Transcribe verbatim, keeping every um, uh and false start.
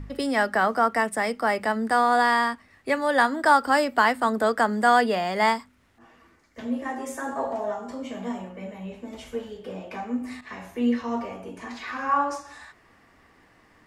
邊有九個格仔櫃咁多啦？有冇諗過可以擺放到咁多嘢呢？咁依家啲新屋我諗通常都係要俾 management free 嘅，咁係 freehold 嘅 detached house。